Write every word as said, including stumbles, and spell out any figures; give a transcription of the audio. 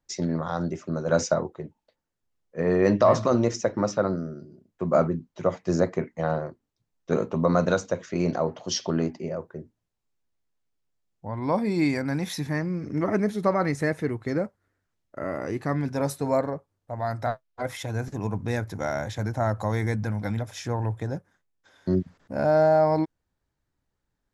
اللي عندي في المدرسة أو كده. إيه، أنت تمام. أصلا نفسك مثلا تبقى بتروح تذاكر يعني، ت- تبقى مدرستك فين أو تخش كلية إيه أو كده؟ والله انا نفسي فاهم الواحد نفسه طبعا يسافر وكده، آه، يكمل دراسته بره. طبعا انت عارف الشهادات الاوروبيه بتبقى شهادتها قويه جدا وجميله في الشغل وكده. مم. آه والله